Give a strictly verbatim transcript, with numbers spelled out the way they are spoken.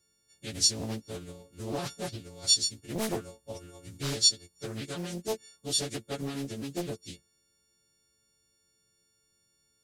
Y en ese momento lo, lo bajas y lo haces imprimir o lo, o lo envías electrónicamente, o sea que permanentemente lo tienes.